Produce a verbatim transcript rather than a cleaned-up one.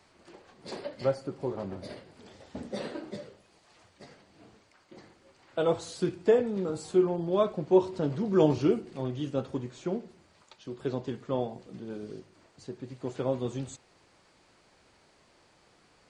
Vaste programme. Alors ce thème, selon moi, comporte un double enjeu en guise d'introduction. Je vais vous présenter le plan de cette petite conférence dans une